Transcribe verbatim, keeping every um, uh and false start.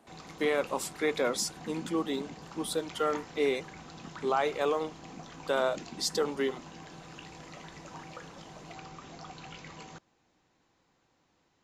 Pair of craters, including Crusenstern A, lie along the eastern rim.